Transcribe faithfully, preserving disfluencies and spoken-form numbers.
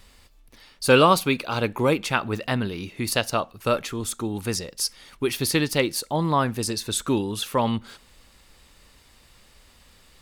So last week I had a great chat with Emily, who set up Virtual School Visits, which facilitates online visits for schools from